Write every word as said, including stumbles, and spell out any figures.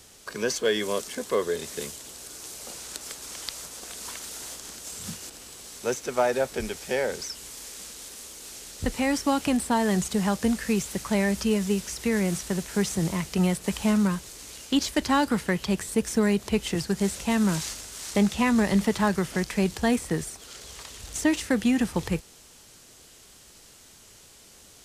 And this way you won't trip over anything. Let's divide up into pairs. The pairs walk in silence to help increase the clarity of the experience for the person acting as the camera. Each photographer takes six or eight pictures with his camera. Then camera and photographer trade places. Search for beautiful pictures.